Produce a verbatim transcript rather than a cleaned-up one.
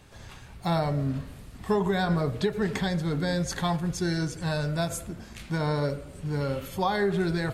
um, program of different kinds of events, conferences, and that's the, the, the flyers are there